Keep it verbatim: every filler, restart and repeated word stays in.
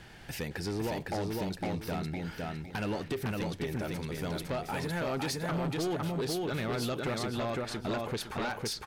I think, because there's a lot of odd things being done, being done, and a lot of different things being done from the films. But I don't know. I'm just, I'm on board. I mean, I love Jurassic Park. I love Chris Pratt.